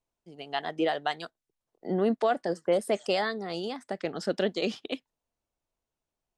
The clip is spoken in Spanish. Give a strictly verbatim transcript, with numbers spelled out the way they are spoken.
si tienen ganas de ir al baño, no importa, ustedes se quedan ahí hasta que nosotros lleguemos.